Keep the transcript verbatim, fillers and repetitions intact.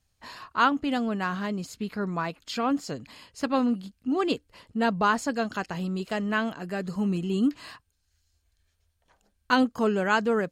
Ang pinangunahan ni Speaker Mike Johnson sa pamumuno nabasag ang katahimikan ng agad humiling ang Colorado